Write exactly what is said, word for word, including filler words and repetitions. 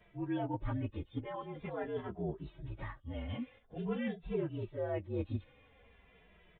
무리하고 밤늦게 집에 오는 생활을 하고 있습니다. 네. 공부는 체력이 있어야지